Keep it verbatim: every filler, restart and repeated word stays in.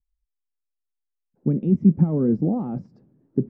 When A C power is lost, the